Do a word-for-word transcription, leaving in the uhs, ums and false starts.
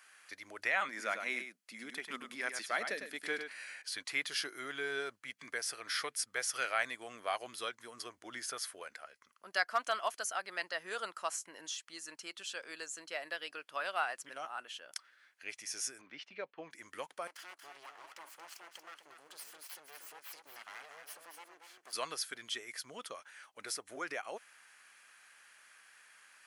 Die Modernen, die sagen, hey, die Öltechnologie hat sich weiterentwickelt, synthetische Öle bieten besseren Schutz, bessere Reinigung, warum sollten wir unseren Bullis das vorenthalten? Und da kommt dann oft das Argument der höheren Kosten ins Spiel. Synthetische Öle sind ja in der Regel teurer als mineralische. Ja. Richtig, das ist ein wichtiger Punkt. Im Blogbeitrag wurde ja auch der Vorschlag gemacht, ein gutes fünfzehn W vierzig Mineralöl zu verwenden. Besonders für den J X-Motor. Und das, obwohl der auch